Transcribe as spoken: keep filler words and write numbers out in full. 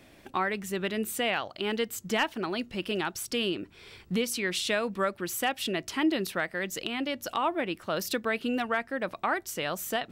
art exhibit and sale, and it's definitely picking up steam. This year's show broke reception attendance records, and it's already close to breaking the record of art sales set